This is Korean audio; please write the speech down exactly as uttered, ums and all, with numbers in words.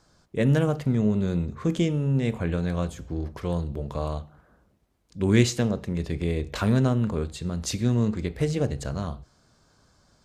옛날 같은 경우는 흑인에 관련해가지고 그런 뭔가 노예 시장 같은 게 되게 당연한 거였지만 지금은 그게 폐지가 됐잖아.